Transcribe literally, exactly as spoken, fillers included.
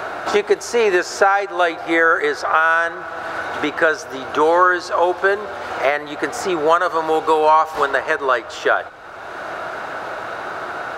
As you can see, this side light here is on because the door is open, and you can see one of them will go off when the headlights shut.